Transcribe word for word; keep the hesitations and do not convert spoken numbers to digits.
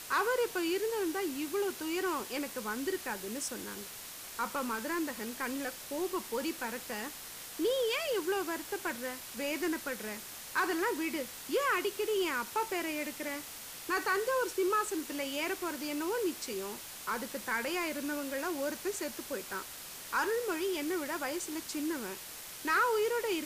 அவர் இப்போ இருந்திருந்தா இவ்வளோ துயரம் எனக்கு வந்திருக்காதுன்னு சொன்னாங்க. அப்போ மதுராந்தகன் கண்ணில் கோப பொறி பறக்க, நீ ஏன் இவ்வளோ வருத்தப்படுற, வேதனைப்படுற? அதெல்லாம் விடு. ஏன் அடிக்கடி என் அப்பா பேரை எடுக்கிற? நான் தஞ்சாவூர் சிம்மாசனத்தில் ஏற போகிறது என்னவோ நிச்சயம். அதுக்கு தடையாக இருந்தவங்கள ஒருத்தர் செத்து போயிட்டான். அருள்மொழி என்னை விட வயசில் சின்னவன். நான் உயிரோட